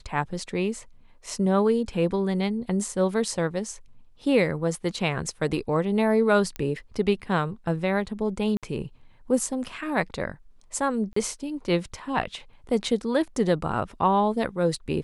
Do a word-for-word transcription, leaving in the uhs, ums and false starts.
tapestries, snowy table linen, and silver service, here was the chance for the ordinary roast beef to become a veritable dainty, with some character, some distinctive touch that should lift it above all that roast beef